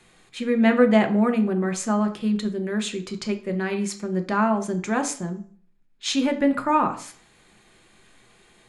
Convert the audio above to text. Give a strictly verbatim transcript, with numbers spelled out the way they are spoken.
She remembered that morning when Marcella came to the nursery to take the nighties from the dolls and dress them. She had been cross.